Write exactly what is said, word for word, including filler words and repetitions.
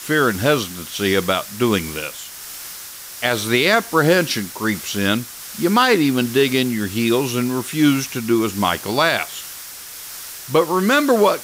fear and hesitancy about doing this. As the apprehension creeps in, you might even dig in your heels and refuse to do as Michael asks. But remember what